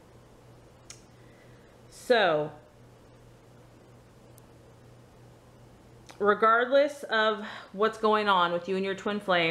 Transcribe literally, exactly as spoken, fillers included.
So, regardless of what's going on with you and your twin flame,